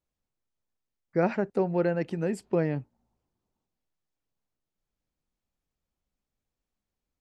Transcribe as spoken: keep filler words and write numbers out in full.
Cara, estão morando aqui na Espanha.